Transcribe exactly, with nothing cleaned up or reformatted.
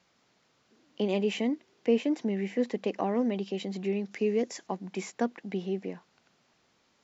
in addition patients may refuse to take oral medications during periods of disturbed behaviour